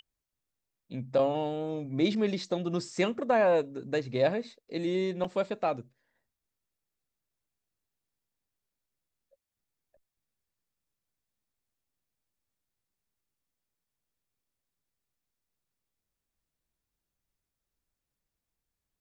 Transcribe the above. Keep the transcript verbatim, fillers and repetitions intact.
Então, mesmo ele estando no centro da- das guerras, ele não foi afetado.